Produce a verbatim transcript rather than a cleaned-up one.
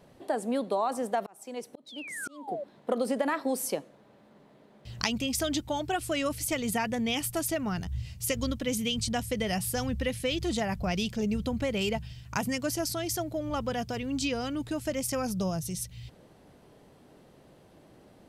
quinhentas mil doses da vacina Sputnik cinco, produzida na Rússia. A intenção de compra foi oficializada nesta semana. Segundo o presidente da federação e prefeito de Araquari, Clenilton Pereira, as negociações são com um laboratório indiano que ofereceu as doses.